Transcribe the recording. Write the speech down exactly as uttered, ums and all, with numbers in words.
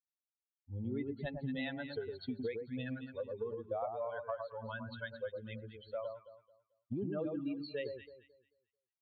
When you read the Ten Commandments or the two great commandments, love the Lord your God with all your heart, soul, mind, and strength, like your neighbor yourself, you know you need a Savior.